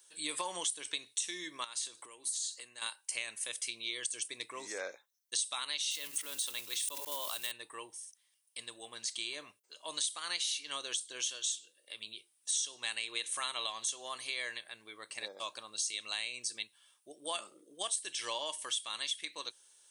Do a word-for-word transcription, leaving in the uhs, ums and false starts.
you've almost, there's been two massive growths in that ten, fifteen years. There's been the growth, yeah. the Spanish influence on English football, and then the growth in the women's game. On the Spanish, you know, there's, there's a, I mean, so many. We had Fran Alonso on here, and, and we were kind of yeah. talking on the same lines. I mean, what what's the draw for Spanish people to